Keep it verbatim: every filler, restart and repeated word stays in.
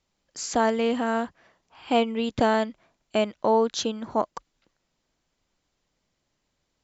Salleh, Henry Tan and Ow Chin Hock.